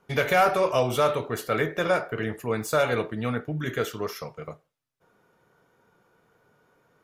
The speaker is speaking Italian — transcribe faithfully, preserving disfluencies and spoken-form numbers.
Il sindacato ha usato questa lettera per influenzare l'opinione pubblica sullo sciopero.